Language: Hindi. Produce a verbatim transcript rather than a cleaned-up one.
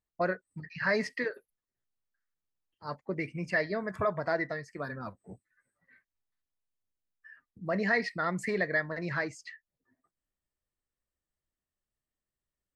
और मनी हाइस्ट आपको देखनी चाहिए, और मैं थोड़ा बता देता हूँ इसके बारे में आपको। मनी हाइस्ट नाम से ही लग रहा है, मनी हाइस्ट।